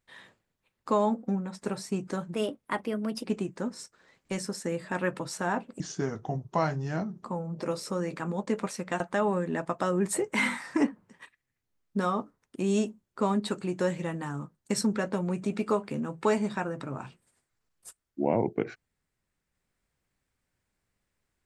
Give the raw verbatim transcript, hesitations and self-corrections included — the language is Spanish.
con unos trocitos de apio muy chiquititos. Eso se deja reposar. Y se acompaña con un trozo de camote por si acaso o la papa dulce, ¿no? Y con choclito desgranado. Es un plato muy típico que no puedes dejar de probar. Wow, perfecto.